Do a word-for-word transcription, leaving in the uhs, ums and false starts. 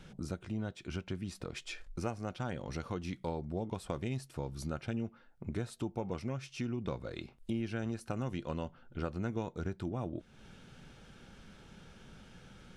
zaklinać rzeczywistość. Zaznaczają, że chodzi o błogosławieństwo w znaczeniu gestu pobożności ludowej i że nie stanowi ono żadnego rytuału.